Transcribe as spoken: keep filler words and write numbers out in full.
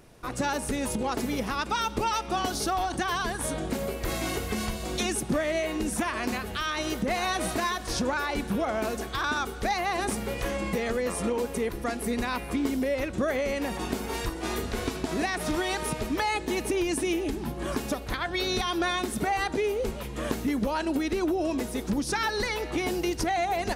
Matters is what we have above our shoulders, is brains and ideas that drive world affairs. There is no difference in a female brain. Let's rip, make it easy to carry a man's baby. The one with the womb is the crucial link in the chain.